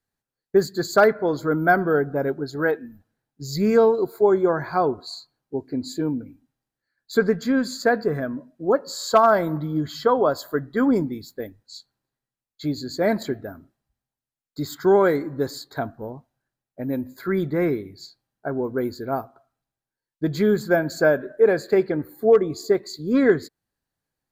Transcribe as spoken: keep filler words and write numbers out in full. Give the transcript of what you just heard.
His disciples remembered that it was written, "Zeal for your house will consume me." So the Jews said to him, "What sign do you show us for doing these things?" Jesus answered them, "Destroy this temple, and in three days I will raise it up." The Jews then said, "It has taken forty-six years